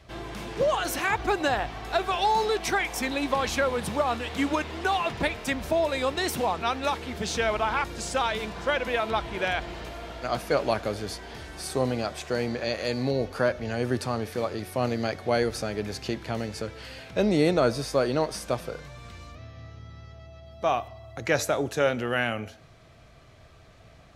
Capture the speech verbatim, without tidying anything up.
What has happened there? Of all the tricks in Levi Sherwood's run, you would not have picked him falling on this one. Unlucky for Sherwood, I have to say, incredibly unlucky there. I felt like I was just swimming upstream and, and more crap, you know, every time you feel like you finally make way with something, it just keep coming. So in the end, I was just like, you know what, stuff it. But I guess that all turned around